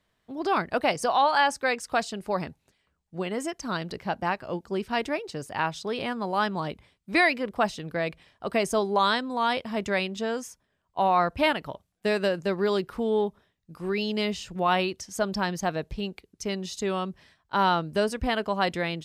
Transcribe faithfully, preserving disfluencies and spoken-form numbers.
Well, darn. Okay, so I'll ask Greg's question for him. When is it time to cut back oak leaf hydrangeas, Ashley, and the limelight? Very good question, Greg. Okay, so limelight hydrangeas are panicle. They're the, the really cool greenish white, sometimes have a pink tinge to them. Um, those are panicle hydrangeas.